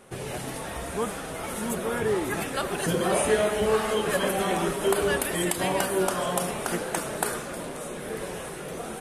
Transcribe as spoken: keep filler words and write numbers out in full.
Gut, gut, ready. Sebastian Wolf,